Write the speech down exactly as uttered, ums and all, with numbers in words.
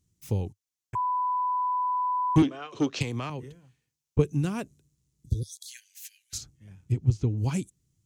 folk who, who came out, yeah. but not black young folks. Yeah. It was the white